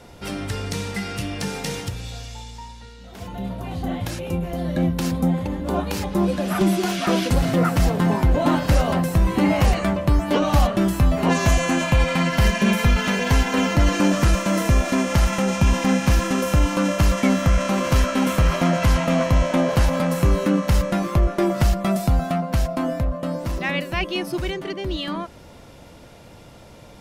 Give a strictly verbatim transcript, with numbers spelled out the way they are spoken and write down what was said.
Súper entretenido.